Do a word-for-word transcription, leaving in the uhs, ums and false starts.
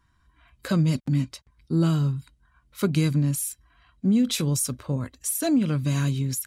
Commitment, love, forgiveness, mutual support, similar values,